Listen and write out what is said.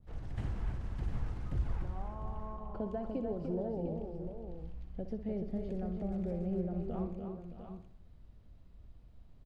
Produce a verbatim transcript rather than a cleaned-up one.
Cause that kid was low. You have to pay attention. I'm throwing grenades. I'm throwing.